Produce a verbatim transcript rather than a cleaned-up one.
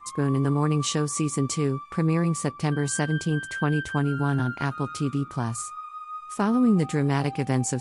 Spoon in the Morning Show Season two, premiering September seventeenth, twenty twenty-one on Apple T V plus. Following the dramatic events of